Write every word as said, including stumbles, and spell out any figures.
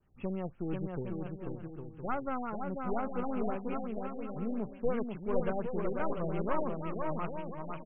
שאני עשו את זה טוב. ואז הנטייה שלי להגיד, אני מוסר את שיקול הדעת של אדם, ואני לא ממש ממש